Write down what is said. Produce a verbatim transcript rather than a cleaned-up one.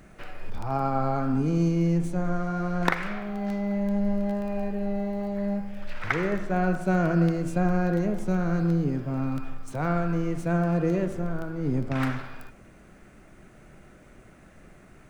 re sa sa ni sa re sa ni pa sa ni sa re sa ni pa